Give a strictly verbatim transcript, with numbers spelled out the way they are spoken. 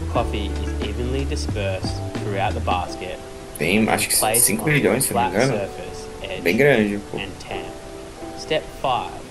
Coffee is evenly dispersed throughout the basket. Tem, acho que cinco milhões, se não me engano. Bem grande, pô. Step five.